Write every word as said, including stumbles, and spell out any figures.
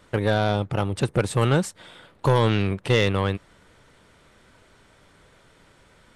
carga para muchas personas con que noventa